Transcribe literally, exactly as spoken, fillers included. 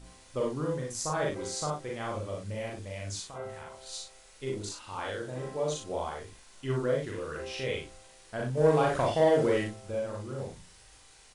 The room inside was something out of a madman's funhouse. It was higher than it was wide, irregular in shape, and more like a hallway than a room.